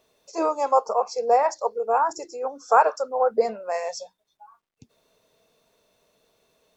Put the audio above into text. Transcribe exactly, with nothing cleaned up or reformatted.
Ynskriuwingen moatte op syn lêst op de woansdeitejûn foar it toernoai binnen wêze.